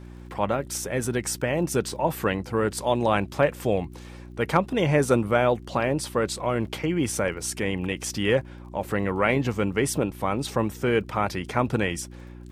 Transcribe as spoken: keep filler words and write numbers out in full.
products as it expands its offering through its online platform. The company has unveiled plans for its own KiwiSaver scheme next year, offering a range of investment funds from third-party companies.